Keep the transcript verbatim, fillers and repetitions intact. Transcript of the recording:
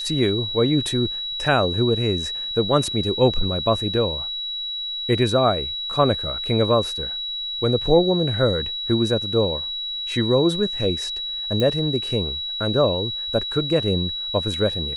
to you were you to tell who it is that wants me to open my bothy door. It is I, Connachar, King of Ulster. When the poor woman heard who was at the door, she rose with haste, and let in the king, and all that could get in of his retinue.